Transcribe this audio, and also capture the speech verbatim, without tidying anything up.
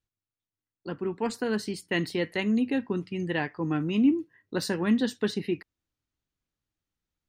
La proposta d'assistència tècnica contindrà, com a mínim, les següents especificacions.